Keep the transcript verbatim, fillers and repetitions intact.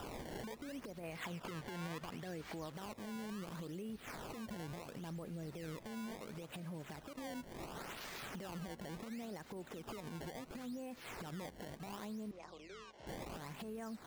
Bộ phim kể về hành trình tìm người bạn đời của bao anh em nhà Hồ Ly trong thời đại mà mọi người đều ôm mộ việc hẹn hò và kết hôn. Đoạn Hồ Thuận hôm nay là cô kể chuyện để theo nghe là một của ba anh em nhà Hồ Ly và Hae Young.